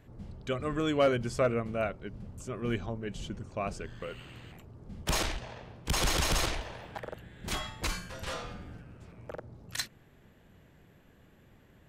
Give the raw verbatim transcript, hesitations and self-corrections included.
Don't know really why they decided on that. It's not really homage to the classic, but...